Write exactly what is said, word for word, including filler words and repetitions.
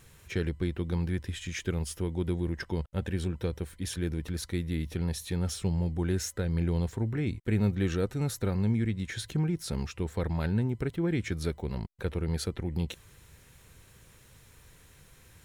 Отмечали по итогам две тысячи четырнадцатого года выручку от результатов исследовательской деятельности на сумму более ста миллионов рублей принадлежат иностранным юридическим лицам, что формально не противоречит законам, которыми сотрудники